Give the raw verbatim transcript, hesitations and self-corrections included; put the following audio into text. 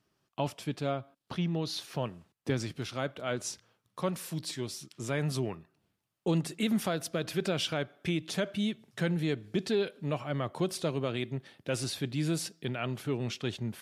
Auf Twitter Primus von, der sich beschreibt als Konfuzius sein Sohn. Und ebenfalls bei Twitter schreibt P. Töppi, können wir bitte noch einmal kurz darüber reden, dass es für dieses, in Anführungsstrichen,